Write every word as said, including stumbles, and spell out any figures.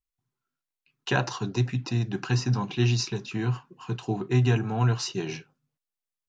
Quatre députés de précédentes législatures retrouvent également leur siège.